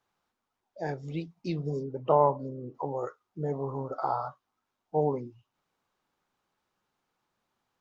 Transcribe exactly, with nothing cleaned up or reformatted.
Every evening the dogs in our neighborhood are howling.